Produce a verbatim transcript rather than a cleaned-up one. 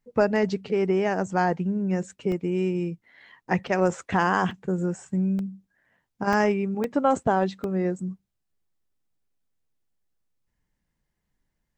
desculpa, né, de querer as varinhas, querer aquelas cartas, assim. Ai, muito nostálgico mesmo.